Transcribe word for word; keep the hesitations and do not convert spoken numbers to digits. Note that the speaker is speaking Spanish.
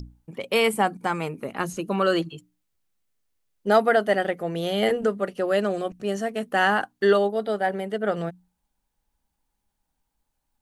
Exactamente, así como lo dijiste. No, pero te la recomiendo porque, bueno, uno piensa que está loco totalmente, pero no.